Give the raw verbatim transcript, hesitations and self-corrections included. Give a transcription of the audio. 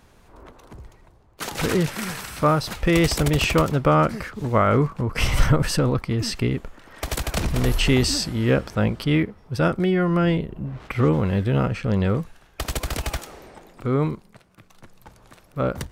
Pretty fast paced. I'm being shot in the back. Wow, okay, that was a lucky escape. And they chase, yep, thank you. Was that me or my drone? I do not actually know. Boom. But